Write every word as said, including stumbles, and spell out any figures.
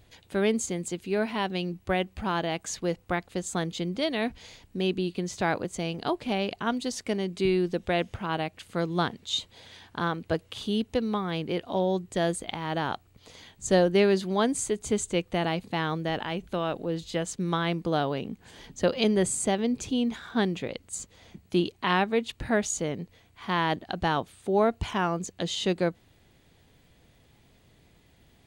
For instance, if you're having bread products with breakfast, lunch, and dinner, maybe you can start with saying, okay, I'm just going to do the bread product for lunch. Um, but keep in mind, it all does add up. So there was one statistic that I found that I thought was just mind-blowing. So in the seventeen hundreds, the average person had about four pounds of sugar